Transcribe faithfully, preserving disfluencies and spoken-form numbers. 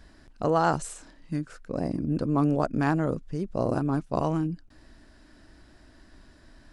"Alas," he exclaimed, "among what manner of people am I fallen?"